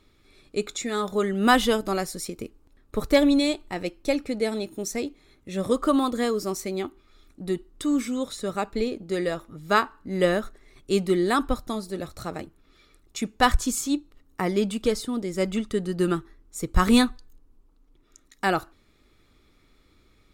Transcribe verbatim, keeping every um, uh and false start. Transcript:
et que tu as un rôle majeur dans la société. Pour terminer, avec quelques derniers conseils, je recommanderais aux enseignants de toujours se rappeler de leur valeur et de l'importance de leur travail. Tu participes à l'éducation des adultes de demain. C'est pas rien. Alors,